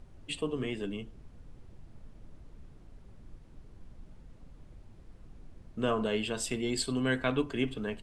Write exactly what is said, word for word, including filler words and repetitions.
todo mês ali. Não, daí já seria isso no mercado cripto, né?